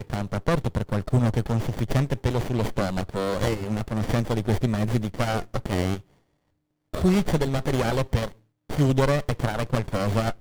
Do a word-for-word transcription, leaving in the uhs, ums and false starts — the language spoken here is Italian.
tanto aperto per qualcuno che con sufficiente pelo sullo stomaco e una conoscenza di questi mezzi dica ok, qui c'è del materiale per chiudere e creare qualcosa